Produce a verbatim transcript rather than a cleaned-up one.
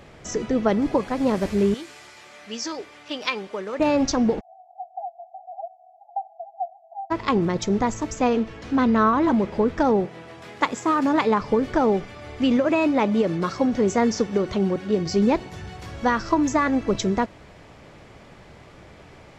sự tư vấn của các nhà vật lý. Ví dụ, hình ảnh của lỗ đen trong bộ phát ảnh mà chúng ta sắp xem, mà nó là một khối cầu. Tại sao nó lại là khối cầu? Vì lỗ đen là điểm mà không thời gian sụp đổ thành một điểm duy nhất, và không gian của chúng ta